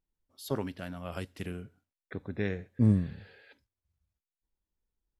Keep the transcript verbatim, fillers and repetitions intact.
ソロみたいなのが入ってる曲で、うん、